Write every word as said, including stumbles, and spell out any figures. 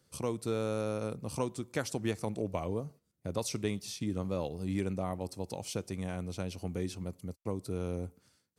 grote, een grote kerstobject aan het opbouwen. Ja, dat soort dingetjes zie je dan wel. Hier en daar wat, wat afzettingen. En dan zijn ze gewoon bezig met, met grote